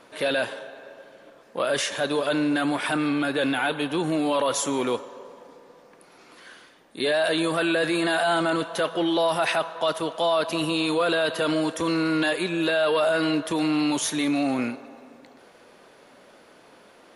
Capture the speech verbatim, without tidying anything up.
له وأشهد أن محمدًا عبده ورسوله. يا أيها الذين آمنوا اتقوا الله حق تقاته ولا تموتن إلا وأنتم مسلمون.